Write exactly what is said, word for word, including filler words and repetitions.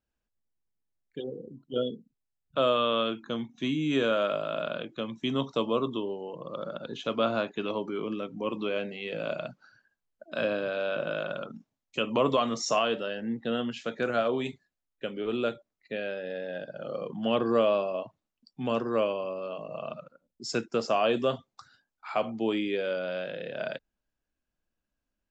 ك ك آه، كان في آه، كان في نكتة برضه شبهها كده، هو بيقول لك برضه يعني آه، كانت برضه عن الصعايدة يعني، يمكن أنا مش فاكرها قوي. كان بيقول لك آه، مرة مرة ستة صعايدة حبوا ي-